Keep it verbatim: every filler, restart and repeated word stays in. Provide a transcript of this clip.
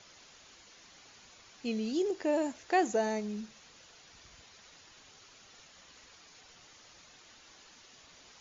ильинка в казани